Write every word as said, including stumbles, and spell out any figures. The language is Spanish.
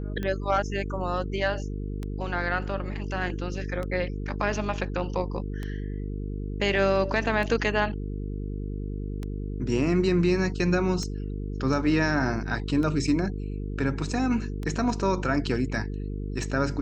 Luego hace como dos días una gran tormenta, entonces creo que capaz eso me afectó un poco. Pero cuéntame tú, ¿qué tal? Bien, bien, bien, aquí andamos todavía aquí en la oficina, pero pues ya estamos todo tranqui ahorita. Estaba